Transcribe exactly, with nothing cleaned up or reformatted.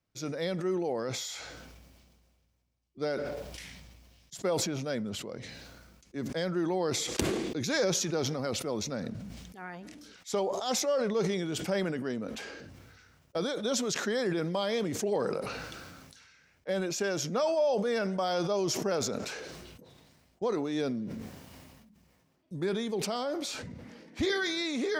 and Andrew Loris that spells his name this way. If Andrew Loris exists, he doesn't know how to spell his name. All right. So I started looking at this payment agreement. Now, th- this was created in Miami, Florida. And it says, know all men by those present. What are we in medieval times? Hear ye, hear